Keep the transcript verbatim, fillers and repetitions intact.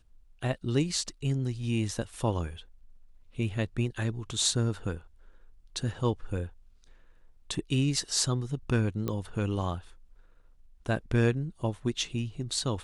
At least in the years that followed, he had been able to serve her, to help her, to ease some of the burden of her life, that burden of which he himself